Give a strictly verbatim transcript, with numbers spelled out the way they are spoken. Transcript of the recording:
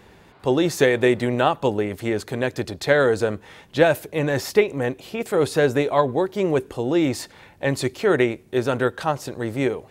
Police say they do not believe he is connected to terrorism. Jeff, in a statement, Heathrow says they are working with police and security is under constant review.